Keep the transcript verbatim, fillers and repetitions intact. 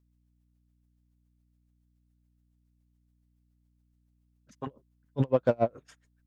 そのその場から